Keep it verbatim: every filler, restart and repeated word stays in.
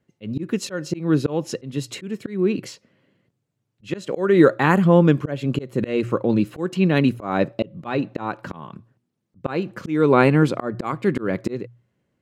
and you could start seeing results in just two to three weeks. Just order your at-home impression kit today for only fourteen ninety-five at Byte dot com. Byte clear liners are doctor-directed